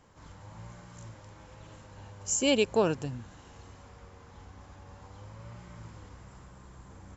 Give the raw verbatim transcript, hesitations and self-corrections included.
все рекорды